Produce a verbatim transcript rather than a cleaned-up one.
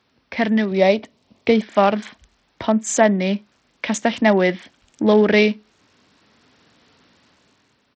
Cernywiaid, Geuffordd, Pontsenni, Castell Newydd, Lowri.